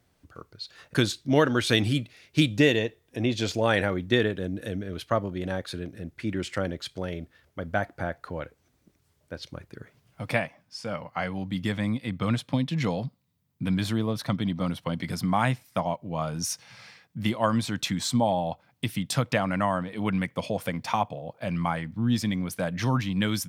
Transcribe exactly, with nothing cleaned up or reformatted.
purpose. Because Mortimer's saying he he did it, and he's just lying how he did it, and, and it was probably an accident, and Peter's trying to explain, my backpack caught it. That's my theory. Okay, so I will be giving a bonus point to Joel, the Misery Loves Company bonus point, because my thought was the arms are too small. If he took down an arm, it wouldn't make the whole thing topple. And my reasoning was that Georgie knows